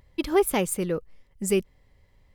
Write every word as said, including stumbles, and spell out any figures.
হৈ চাইছিলোঁ যে